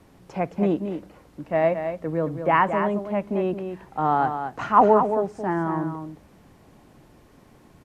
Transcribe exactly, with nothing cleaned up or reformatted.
technique, technique. Okay? okay? The real, the real dazzling, dazzling technique, technique uh, powerful, powerful sound. sound.